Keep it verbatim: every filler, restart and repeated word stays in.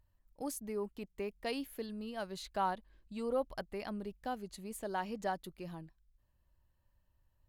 ਉਸ ਦਿਓ ਕੀਤੇ ਕਈ ਫ਼ਿਲਮੀ ਅਵਿਸ਼ਕਾਰ ਯੂਰਪ ਅਤੇ ਅਮਰੀਕਾ ਵਿਚ ਵੀ ਸਲਾਹੇ ਜਾ ਚੁਕੇ ਹਨ.